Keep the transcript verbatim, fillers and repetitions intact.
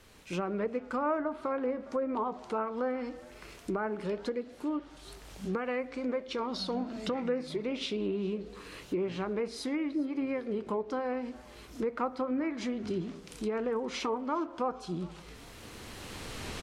Jamais d'école au fallait pour m'en parler, malgré tous les coups de balai qui mes chansons tombaient sur les chines. Il n'a jamais su ni lire ni compter, mais quand on est le jeudi, il allait au champ dans le pâtis.